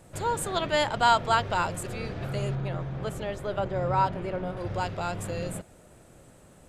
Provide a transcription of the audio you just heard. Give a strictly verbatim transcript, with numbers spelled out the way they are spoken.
Tell us a little bit about Black Box. If you, if they, you know, listeners live under a rock and they don't know who Black Box is.